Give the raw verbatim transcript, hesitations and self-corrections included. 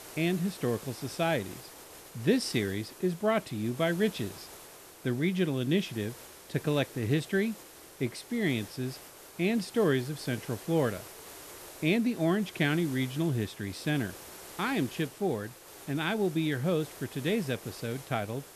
and historical societies. This series is brought to you by Riches, the regional initiative to collect the history, experiences, and stories of Central Florida, and the Orange County Regional History Center. I am Chip Ford, and I will be your host for today's episode titled